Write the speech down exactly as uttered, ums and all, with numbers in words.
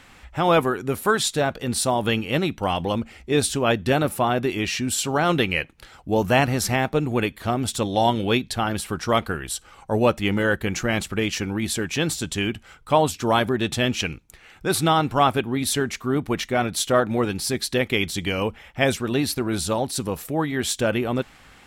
However, the first step in solving any problem is to identify the issues surrounding it. Well, that has happened when it comes to long wait times for truckers, or what the American Transportation Research Institute calls driver detention. This nonprofit research group, which got its start more than six decades ago, has released the results of a four-year study on the